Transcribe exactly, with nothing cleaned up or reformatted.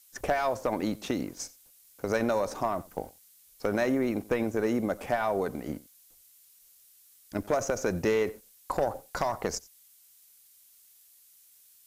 Cows don't eat cheese because they know it's harmful. So now you're eating things that even a cow wouldn't eat. And plus, that's a dead car- carcass.